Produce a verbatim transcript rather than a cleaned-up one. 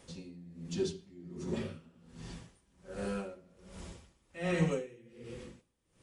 just beautiful. Uh, anyway,